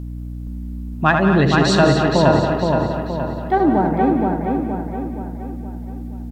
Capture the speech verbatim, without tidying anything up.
My English is so poor. Don't worry.